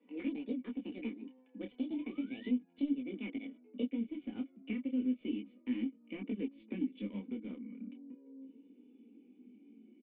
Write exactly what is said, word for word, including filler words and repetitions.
Nominated position, which takes into consideration changes in capital. It consists of capital receipts and capital expenditure of the government.